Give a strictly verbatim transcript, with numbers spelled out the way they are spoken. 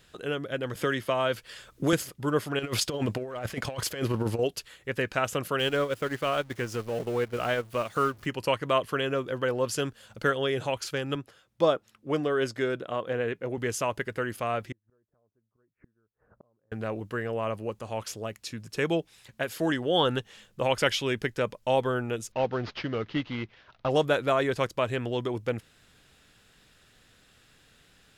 And at number thirty-five, with Bruno Fernando still on the board, I think Hawks fans would revolt if they passed on Fernando at thirty-five because of all the way that I have uh, heard people talk about Fernando. Everybody loves him, apparently, in Hawks fandom. But Windler is good, uh, and it, it would be a solid pick at thirty-five. He's a very talented, great shooter, um, and that would bring a lot of what the Hawks like to the table. At forty-one, the Hawks actually picked up Auburn's, Auburn's Chuma Okeke. I love that value. I talked about him a little bit with Ben